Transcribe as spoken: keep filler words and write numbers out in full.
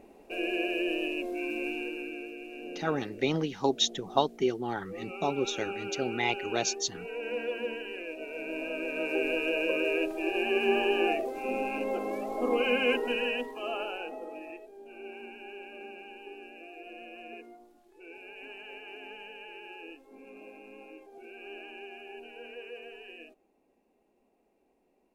Taran vainly hopes to halt the alarm and follows her until Mag arrests him.